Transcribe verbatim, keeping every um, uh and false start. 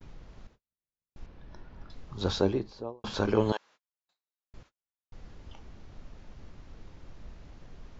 Засолить сало в соленое.